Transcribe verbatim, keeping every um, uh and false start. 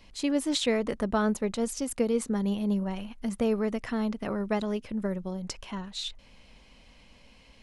She was assured that the bonds were just as good as money anyway, as they were the kind that were readily convertible into cash.